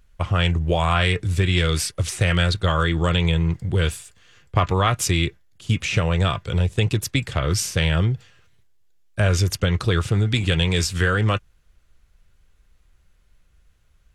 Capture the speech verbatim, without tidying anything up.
behind why videos of Sam Asghari running in with paparazzi keep showing up. And I think it's because Sam, as it's been clear from the beginning, is very much